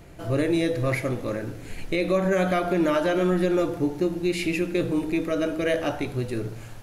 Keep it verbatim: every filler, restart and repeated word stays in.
ধরে নিয়ে ধর্ষণ করেন। এই ঘটনা কাউকে না জানানোর জন্য ভুক্তভোগী শিশুকে হুমকি প্রদান করে আতিক হুজুর।